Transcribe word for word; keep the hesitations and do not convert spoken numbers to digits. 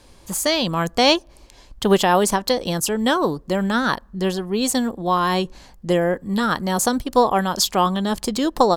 the same, aren't they? To which I always have to answer, no, they're not. There's a reason why they're not. Now, some people are not strong enough to do pull-ups